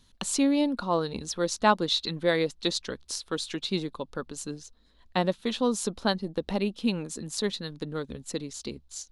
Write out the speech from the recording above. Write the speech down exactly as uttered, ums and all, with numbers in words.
Assyrian colonies were established in various districts for strategical purposes, and officials supplanted the petty kings in certain of the northern city-states.